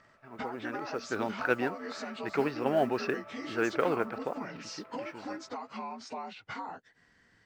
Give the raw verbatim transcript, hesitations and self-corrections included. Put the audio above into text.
Encore une année, ça se présente très bien. Les choristes vraiment ont bossé. Ils avaient peur de répertoire difficile, des choses